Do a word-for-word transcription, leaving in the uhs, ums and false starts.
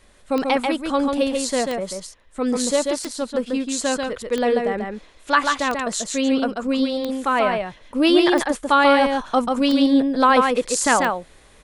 From every concave surface, from the surfaces of the huge circlets below them, flashed out a stream of green fire, green as the fire of green life itself.